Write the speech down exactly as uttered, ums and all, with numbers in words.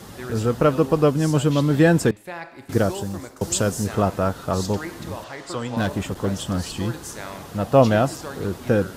że prawdopodobnie może mamy więcej graczy niż w poprzednich latach, albo są inne jakieś okoliczności. Natomiast te